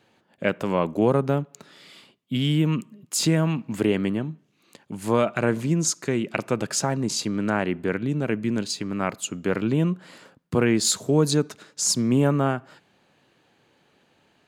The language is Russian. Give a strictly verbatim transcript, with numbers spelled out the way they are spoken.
этого города. И тем временем в Раввинской ортодоксальной семинарии Берлина, Рабинер Семинар цу Берлин, происходит смена